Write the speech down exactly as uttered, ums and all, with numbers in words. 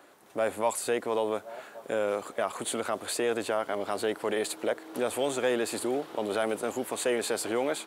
Wij verwachten zeker wel dat we uh, ja, goed zullen gaan presteren dit jaar en we gaan zeker voor de eerste plek. Ja, dat is voor ons een realistisch doel, want we zijn met een groep van zevenenzestig jongens.